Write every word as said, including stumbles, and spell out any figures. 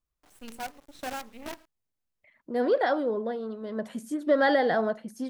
بس ساعات بخش العب بيها. جميلة قوي والله، يعني ما ما تحسيش بملل او ما تحسيش